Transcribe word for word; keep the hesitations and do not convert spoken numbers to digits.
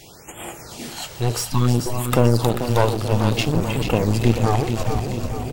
Next time, after about the connection, okay, repeat now.